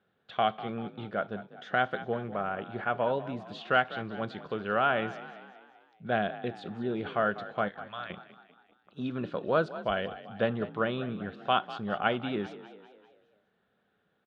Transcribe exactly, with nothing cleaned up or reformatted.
talking, you got the traffic going by, you have all these distractions once you close your eyes that it's really hard to quiet your mind. Even if it was quiet, then your brain, your thoughts, and your ideas